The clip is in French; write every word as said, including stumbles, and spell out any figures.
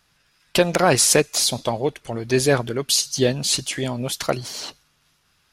Kendra et Seth sont en route pour le désert de l'Obsidienne situé en Australie.